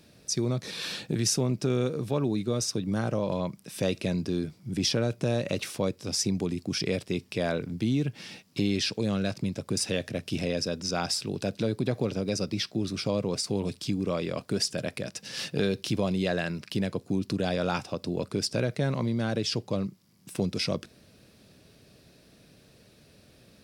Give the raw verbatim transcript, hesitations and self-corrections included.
Viszont való igaz, hogy már a fejkendő viselete egyfajta szimbolikus értékkel bír, és olyan lett, mint a közhelyekre kihelyezett zászló. Tehát gyakorlatilag ez a diskurzus arról szól, hogy ki uralja a köztereket, ki van jelen, kinek a kultúrája látható a köztereken, ami már egy sokkal fontosabb